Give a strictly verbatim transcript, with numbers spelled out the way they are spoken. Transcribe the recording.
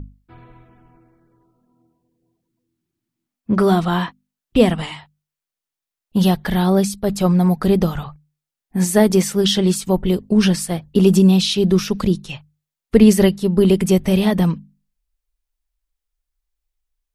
Глава первая. Я кралась по темному коридору. Сзади слышались вопли ужаса и леденящие душу крики. Призраки были где-то рядом.